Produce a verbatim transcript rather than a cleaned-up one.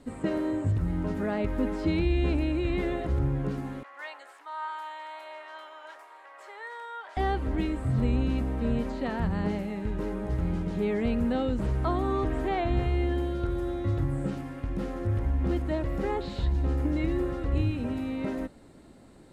This is bright with cheer. Bring a smile to every sleepy child, hearing those old tales with their fresh new ears.